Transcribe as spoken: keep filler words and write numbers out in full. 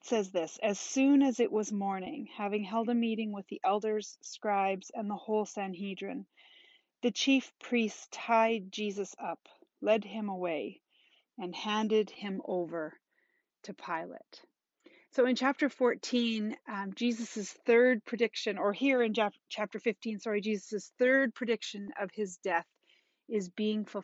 says this, as soon as it was morning, having held a meeting with the elders, scribes, and the whole Sanhedrin, the chief priests tied Jesus up, led him away, and handed him over to Pilate. So in chapter fourteen, um, Jesus' third prediction, or here in chapter fifteen, sorry, Jesus' third prediction of his death is being fulfilled.